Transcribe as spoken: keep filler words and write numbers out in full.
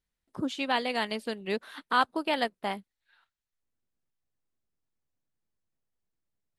खुशी वाले गाने सुन रही हूँ। आपको क्या लगता है?